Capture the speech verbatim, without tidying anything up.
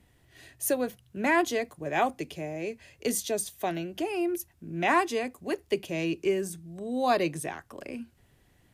So if magic without the K is just fun and games, magic with the K is what exactly?